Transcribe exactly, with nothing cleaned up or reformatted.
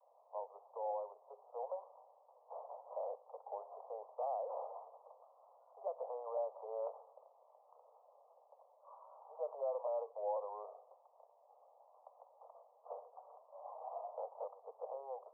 of the stall I was just filming. Uh, it's, of course, the same size. You got the hay rack there. You got the automatic waterer. That's how we get the hay in.